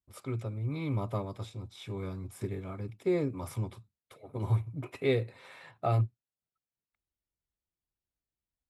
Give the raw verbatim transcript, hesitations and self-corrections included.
作るために、また私の父親に連れられて、ま、そのと遠くの方に行って、あ